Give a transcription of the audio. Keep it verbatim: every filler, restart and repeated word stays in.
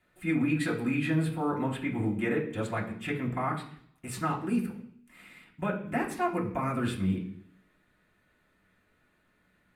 few weeks of lesions for most people who get it, just like the chicken pox. It's not lethal. But that's not what bothers me.